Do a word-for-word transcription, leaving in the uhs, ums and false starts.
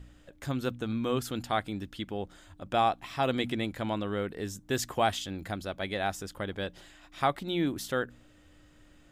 comes up the most when talking to people about how to make an income on the road is this question comes up. I get asked this quite a bit. How can you start